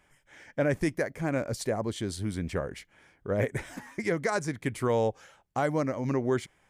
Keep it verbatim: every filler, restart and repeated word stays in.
And I think that kind of establishes who's in charge, right? You know, God's in control. I want to, I'm going to worship